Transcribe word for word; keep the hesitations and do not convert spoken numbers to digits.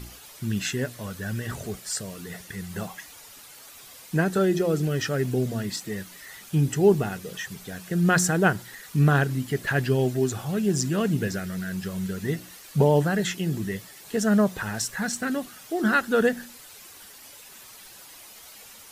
میشه آدم خودصالح پندار. نتایج آزمایش‌های بومایستر اینطور برداشت میکرد که مثلا مردی که تجاوزهای زیادی به زنان انجام داده باورش این بوده که زنها پست هستن و اون حق داره